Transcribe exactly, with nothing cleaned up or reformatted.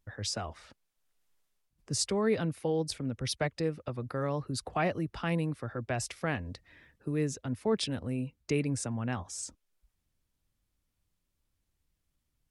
herself. The story unfolds from the perspective of a girl who's quietly pining for her best friend, who is, unfortunately, dating someone else.